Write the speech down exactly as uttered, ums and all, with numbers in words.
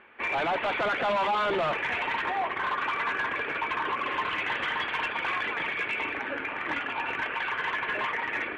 Vai, l'altra sta la carovana.